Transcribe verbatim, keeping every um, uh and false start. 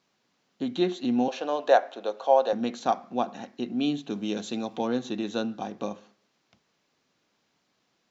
It gives emotional depth to the core that makes up what it means to be a Singaporean citizen by birth.